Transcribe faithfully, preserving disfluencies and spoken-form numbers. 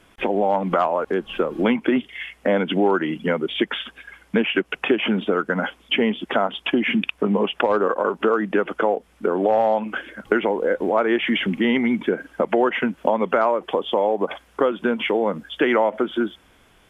It's a long ballot. It's uh, lengthy and it's wordy. You know, the six initiative petitions that are going to change the Constitution, for the most part, are, are very difficult. They're long. There's a, a lot of issues from gaming to abortion on the ballot, plus all the presidential and state offices.